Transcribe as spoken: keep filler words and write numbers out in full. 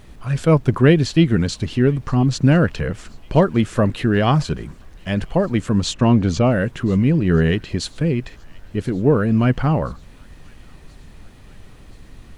I felt the greatest eagerness to hear the promised narrative, partly from curiosity, and partly from a strong desire to ameliorate his fate if it were in my power.